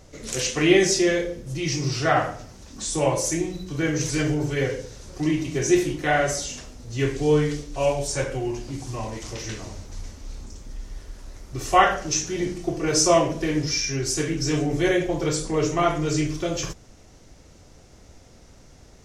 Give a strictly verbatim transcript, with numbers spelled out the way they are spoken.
A experiência diz-nos já que só assim podemos desenvolver políticas eficazes de apoio ao setor económico regional. De facto, o espírito de cooperação que temos sabido desenvolver encontra-se plasmado nas importantes